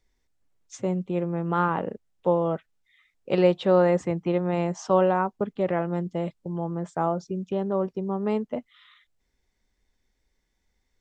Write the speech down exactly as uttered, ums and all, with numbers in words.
sentirme mal por el hecho de sentirme sola, porque realmente es como me he estado sintiendo últimamente.